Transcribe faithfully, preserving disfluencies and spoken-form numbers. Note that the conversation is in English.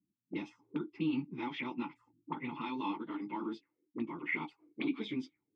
Yes, thirteen, thou shalt not, are in Ohio law regarding barbers and barber shops. Many Christians